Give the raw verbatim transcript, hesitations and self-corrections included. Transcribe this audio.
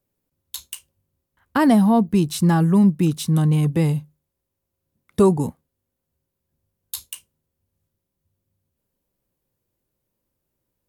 Aneho Beach na Loon Beach nọ n'ebe Togo.